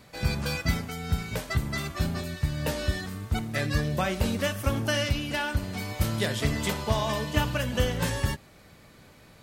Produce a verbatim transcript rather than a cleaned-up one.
É num baile de fronteira que a gente pode aprender